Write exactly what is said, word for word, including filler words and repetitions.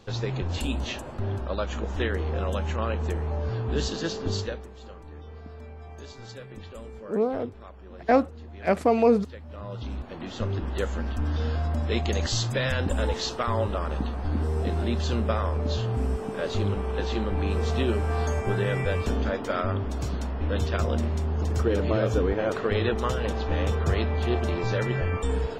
They can teach electrical theory and electronic theory. This is just the stepping stone. This is the stepping stone for our young population é o, to be able to use technology and do something different. They can expand and expound on it in leaps and bounds, as human as human beings do, with the inventive type uh, mentality. The creative minds that we have. Creative minds, man. Creativity is everything.